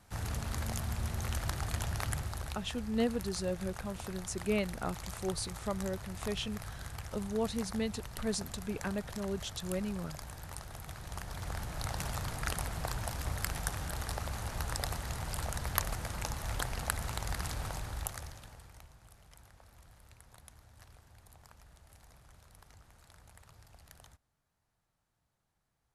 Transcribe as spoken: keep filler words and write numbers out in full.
I should never deserve her confidence again after forcing from her a confession of what is meant at present to be unacknowledged to anyone.